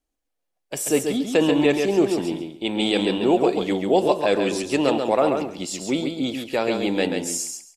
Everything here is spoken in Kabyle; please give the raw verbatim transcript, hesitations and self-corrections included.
Asagi tanemmirt i nutni, imi amennuɣ yewweḍ ar uzgen ameqqran deg yiswi i yefka i yiman-is.